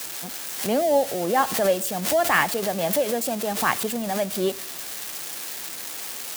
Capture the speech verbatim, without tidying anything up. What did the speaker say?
零五五幺，各位请拨打这个免费热线电话提出您的问题。